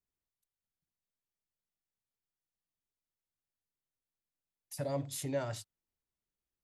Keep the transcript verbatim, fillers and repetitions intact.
Trump Çin'e açtı.